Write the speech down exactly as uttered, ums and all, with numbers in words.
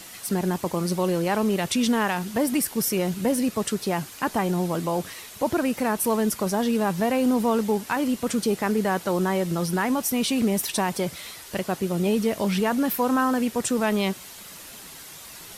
Smer napokon zvolil Jaromíra Čižnára bez diskusie, bez vypočutia a tajnou voľbou. Poprvýkrát Slovensko zažíva verejnú voľbu aj vypočutie kandidátov na jedno z najmocnejších miest v štáte. Prekvapivo nejde o žiadne formálne vypočúvanie.